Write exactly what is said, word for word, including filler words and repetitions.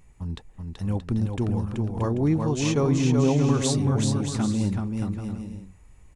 and open the door, where we will show you no mercy when you come in.